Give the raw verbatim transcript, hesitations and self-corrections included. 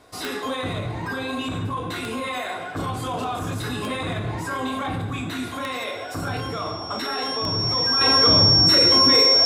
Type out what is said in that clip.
I'm liable, go Michael, take a pick.